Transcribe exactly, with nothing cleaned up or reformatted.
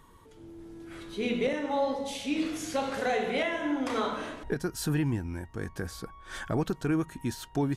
В тебе молчит сокровенно. Это современная поэтесса. А вот отрывок из повести